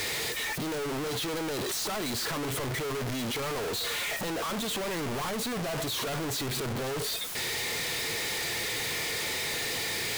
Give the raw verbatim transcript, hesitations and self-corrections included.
you know, legitimate studies coming from peer-reviewed journals. And I'm just wondering, why is there that discrepancy for both